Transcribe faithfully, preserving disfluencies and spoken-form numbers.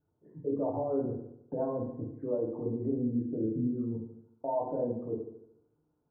it's a hard balance to strike when you're getting used to this new offense with